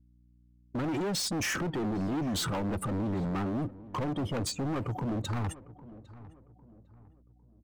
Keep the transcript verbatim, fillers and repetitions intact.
Meine ersten Schritte in den Lebensraum der Familie Mann konnte ich als junger Dokumentarfilmer